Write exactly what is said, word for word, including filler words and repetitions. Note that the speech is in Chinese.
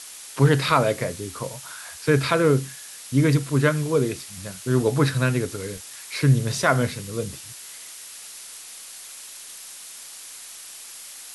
不是他来改这口，所以他就一个就不粘锅的一个形象，就是我不承担这个责任，是你们下面审的问题。